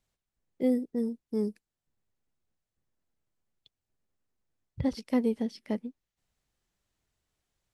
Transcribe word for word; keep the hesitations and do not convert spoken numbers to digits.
うんうんうん。確かに確かに。